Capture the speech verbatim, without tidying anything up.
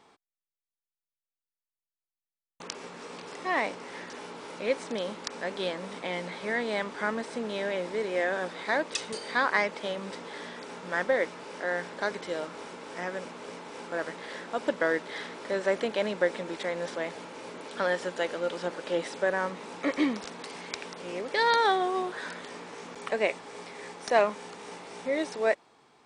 Hi, it's me again, and here I am promising you a video of how to how I tamed my bird, or cockatiel. I haven't, whatever. I'll put bird because I think any bird can be trained this way, unless it's like a little tougher case. But um, here we go. Okay, so here's what